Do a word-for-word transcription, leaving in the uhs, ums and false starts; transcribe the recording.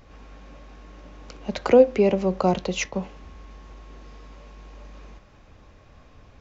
открой первую карточку